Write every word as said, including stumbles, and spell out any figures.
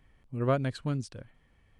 What about next Wednesday?